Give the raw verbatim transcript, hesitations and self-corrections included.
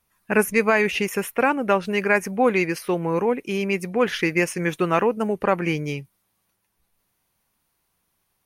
Развивающиеся страны должны играть более весомую роль и иметь больший вес в международном управлении.